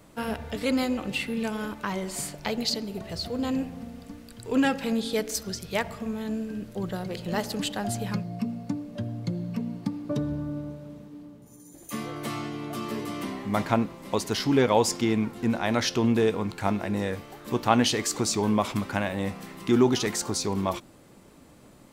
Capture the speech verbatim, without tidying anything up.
Schülerinnen und Schüler als eigenständige Personen, unabhängig jetzt, wo sie herkommen oder welchen Leistungsstand sie haben. Man kann aus der Schule rausgehen in einer Stunde und kann eine botanische Exkursion machen, man kann eine geologische Exkursion machen.